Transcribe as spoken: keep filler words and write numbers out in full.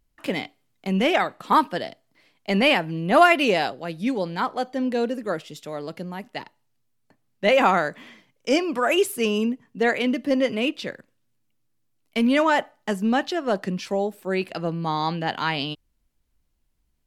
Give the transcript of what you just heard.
in it, and they are confident, and they have no idea why you will not let them go to the grocery store looking like that. They are embracing their independent nature. And you know what? As much of a control freak of a mom that I am,